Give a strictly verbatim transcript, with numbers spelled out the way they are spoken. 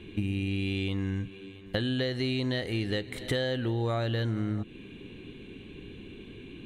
الذين إذا اكتالوا على الناس